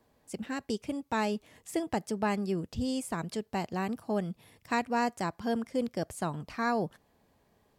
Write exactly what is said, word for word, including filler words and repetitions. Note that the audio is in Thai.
สิบห้าปีขึ้นไปซึ่งปัจจุบันอยู่ที่ สามจุดแปด ล้านคนคาดว่าจะเพิ่มขึ้นเกือบสองเท่า